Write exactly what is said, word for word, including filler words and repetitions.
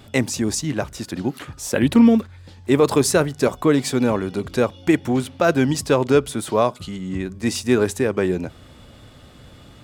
M C aussi, l'artiste du groupe. Salut tout le monde. Et votre serviteur collectionneur, le docteur Pépouze, pas de Mister Dub ce soir, qui est décidé de rester à Bayonne.